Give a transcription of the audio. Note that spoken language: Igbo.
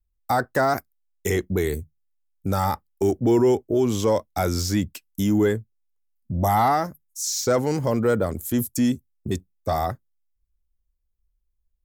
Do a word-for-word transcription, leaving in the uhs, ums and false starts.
aka ekpe n'okporo ụzọ Azikiwe gbaa seven hundred fifty mita